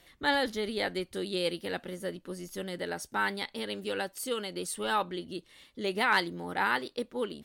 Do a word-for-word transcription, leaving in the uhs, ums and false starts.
Ma l'Algeria ha detto ieri che la presa di posizione della Spagna era in violazione dei suoi obblighi legali, morali e politici.